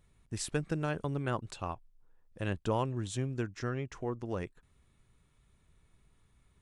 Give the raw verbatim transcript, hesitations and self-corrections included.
They spent the night on the mountaintop, and at dawn resumed their journey toward the lake.